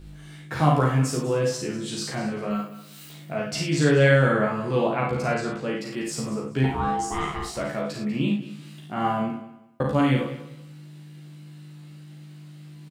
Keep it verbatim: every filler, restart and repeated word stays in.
comprehensive list. It was just kind of a, a teaser there, or a little appetizer plate to get some of the big ones that stuck out to me. Um, there are plenty of